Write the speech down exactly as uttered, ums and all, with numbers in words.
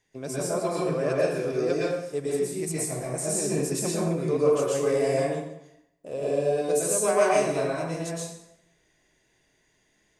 مثلا معظم الهوايات الرياضية هي بتفيد جسمك. أنا حاسس إن البلاي ستيشن ممكن يضرك شوية يعني. آه بس هو عادي يعني عادي ماشي.